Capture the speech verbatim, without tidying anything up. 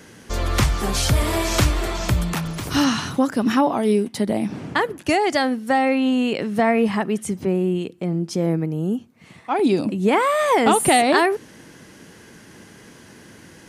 Welcome. How are you today? I'm good. I'm very, very happy to be in Germany. Are you? Yes. Okay. I'm